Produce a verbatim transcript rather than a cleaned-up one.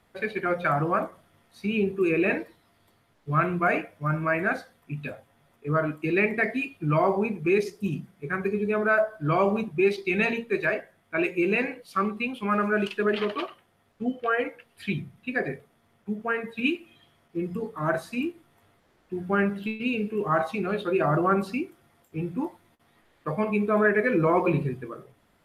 আছে সেটা হচ্ছে আর one C into LN one by one minus ইটা। এবার এলএনটা কি লগ উইথ বেস ই, এখান থেকে যদি আমরা লগ উইথ বেস টেনে লিখতে চাই তাহলে এলএন সামথিং সমান আমরা লিখতে পারি কত টু পয়েন্ট থ্রি, ঠিক আছে টু পয়েন্ট থ্রি ইন্টু আর C two point three into আর সি নয় সরি আর ওয়ান সি ইন্টু, তখন কিন্তু আমরা এটাকে লগ লিখে দিতে পারবো।